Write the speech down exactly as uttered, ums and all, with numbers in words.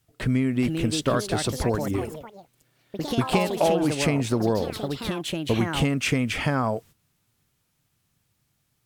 community, community can start, can start to support, to support you. you. We can't, we can't always change the world, change the world but we can change but how. We can change how